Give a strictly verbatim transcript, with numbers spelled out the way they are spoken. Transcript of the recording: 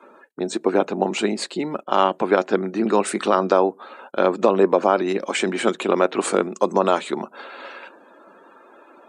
między powiatem omżyńskim a powiatem Dingolfing-Landau w Dolnej Bawarii, osiemdziesiąt kilometrów od Monachium.